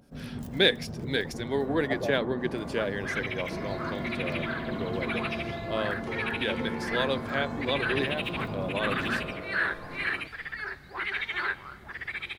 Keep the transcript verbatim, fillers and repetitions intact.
Mixed, mixed, and we're, we're gonna get chat. We're gonna get to the chat here in a second, y'all. So don't, don't, uh, don't go away. But, um, yeah, mixed. A lot of happy, a lot of really happy, uh, a lot of just